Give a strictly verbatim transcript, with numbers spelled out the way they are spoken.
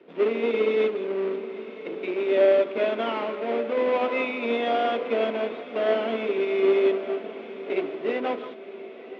إياك نعبد وإياك نستعين اهدنا